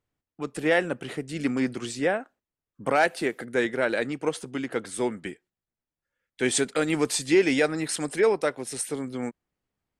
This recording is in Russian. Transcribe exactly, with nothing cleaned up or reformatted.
вот реально приходили мои друзья, братья, когда играли, они просто были как зомби. То есть это, они вот сидели, я на них смотрел вот так вот со стороны, думаю,